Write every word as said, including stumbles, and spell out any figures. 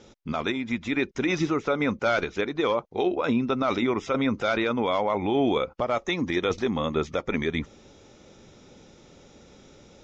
na Lei de Diretrizes Orçamentárias, L D O, ou ainda na Lei Orçamentária Anual, a LOA, para atender às demandas da primeira infância.